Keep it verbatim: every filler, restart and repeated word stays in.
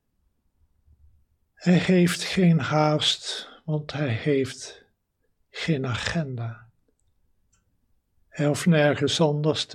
Hij heeft geen haast, want hij heeft geen agenda. Hij hoeft nergens anders